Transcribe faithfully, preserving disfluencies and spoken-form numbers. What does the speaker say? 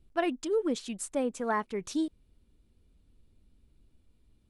But I do wish you'd stay till after tea.